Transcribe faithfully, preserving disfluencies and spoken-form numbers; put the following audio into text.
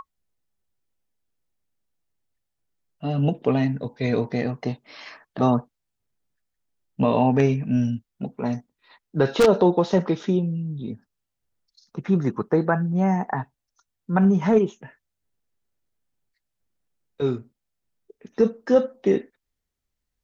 À, múc plan, ok ok ok. Rồi, MOB, um, múc plan. Đợt trước là tôi có xem cái phim gì, cái phim gì của Tây Ban Nha à, Money Heist. Ừ, cướp cướp